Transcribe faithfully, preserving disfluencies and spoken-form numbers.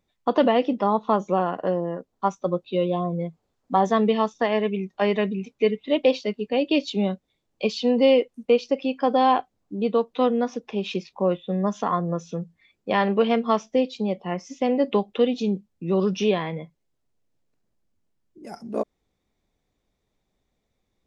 Hatta belki daha fazla e, hasta bakıyor yani. Bazen bir hasta ayırabil- ayırabildikleri süre beş dakikaya geçmiyor. E şimdi beş dakikada bir doktor nasıl teşhis koysun, nasıl anlasın? Yani bu hem hasta için yetersiz hem de doktor için yorucu yani. Ya